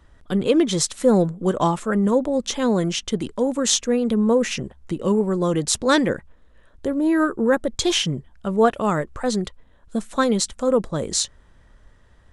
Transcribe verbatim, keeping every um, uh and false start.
An Imagist film would offer a noble challenge to the overstrained emotion, the overloaded splendor, the mere repetition of what are at present the finest photoplays.